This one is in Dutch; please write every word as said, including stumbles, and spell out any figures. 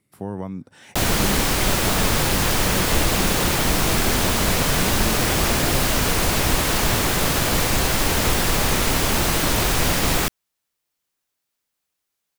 voor. Want